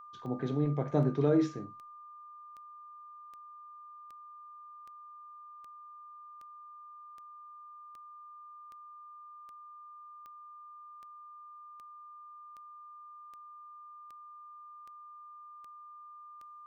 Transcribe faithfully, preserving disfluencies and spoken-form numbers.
como que es muy impactante. ¿Tú la viste?